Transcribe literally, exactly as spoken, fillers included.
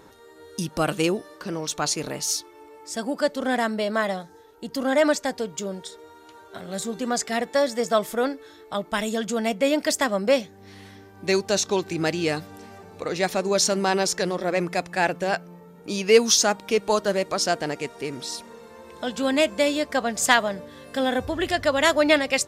I per Déu que no els passi res. Segur que tornaran bé, mare, i tornarem a estar tots junts. En les últimes cartes, des del front, el pare i el Joanet deien que estaven bé. Déu t'escolti, Maria, però ja fa dues setmanes que no rebem cap carta i Déu sap què pot haver passat en aquest temps. El Joanet deia que avançaven, que la república acabarà guanyant aquesta